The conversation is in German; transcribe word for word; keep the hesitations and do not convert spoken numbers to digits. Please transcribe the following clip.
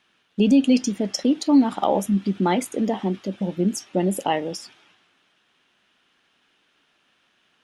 Lediglich die Vertretung nach außen blieb meist in der Hand der Provinz Buenos Aires.